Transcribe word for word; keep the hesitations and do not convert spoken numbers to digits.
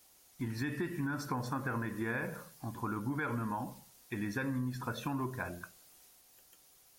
Ils étaient une instance intermédiaire entre le gouvernement et les administrations locales.